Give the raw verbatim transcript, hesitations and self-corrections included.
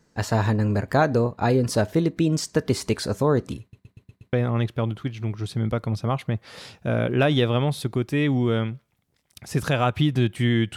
Asahan ng merkado ayon sa Philippine Statistics Authority. Un expert de Twitch, donc je sais même pas comment ça marche, mais euh, là il y a vraiment ce côté où euh, c'est très rapide, tu,